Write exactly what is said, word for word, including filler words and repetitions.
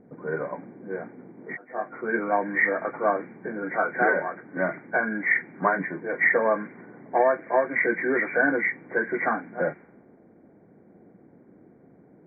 Cradle album. Yeah. Our Cradle albums are across in the entire catalog. Yeah. yeah. And mine too. Yeah. So um, all I all I can say to you as a fan is take your time. Yeah.